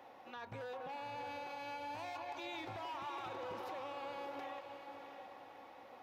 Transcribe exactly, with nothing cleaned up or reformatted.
नगे की बारिशों में